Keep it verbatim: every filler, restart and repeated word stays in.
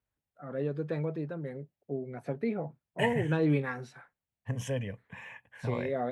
Ahora yo te tengo a ti también un acertijo o una adivinanza. ¿En serio? Sí, Bueno. a